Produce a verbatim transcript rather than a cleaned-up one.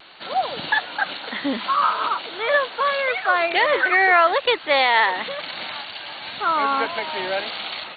Little firefighter. Good girl. Look at that. Aww. Let's go picture. You ready?